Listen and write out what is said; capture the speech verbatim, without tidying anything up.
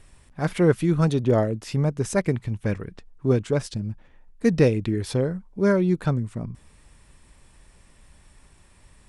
After a few hundred yards he met the second Confederate, who addressed him, "Good day, dear sir. Where are you coming from?"